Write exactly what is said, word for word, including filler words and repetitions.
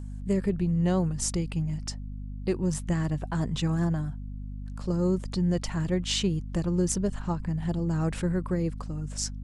There could be no mistaking it. It was that of Aunt Joanna, clothed in the tattered sheet that Elizabeth Hawken had allowed for her grave clothes.